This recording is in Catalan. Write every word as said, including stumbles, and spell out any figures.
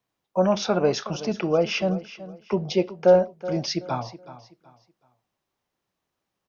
on els serveis constitueixen l'objecte principal.